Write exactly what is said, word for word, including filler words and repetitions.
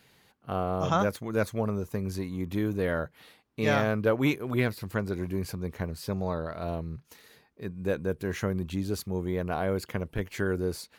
Uh, uh-huh. That's that's one of the things that you do there. And yeah. uh, we we have some friends that are doing something kind of similar, um, that that they're showing the Jesus movie, and I always kind of picture this